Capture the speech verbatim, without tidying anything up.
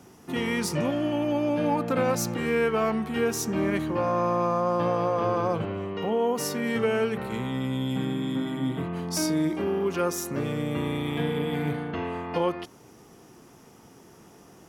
Ti znútra spievam piesne chvál, o si veľký, si úžasný. Od...